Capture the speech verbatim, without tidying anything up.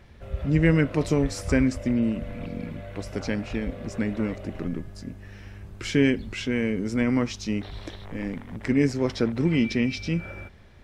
Nie wiemy, po co sceny z tymi postaciami się znajdują w tej produkcji. Przy, przy znajomości gry, zwłaszcza drugiej części,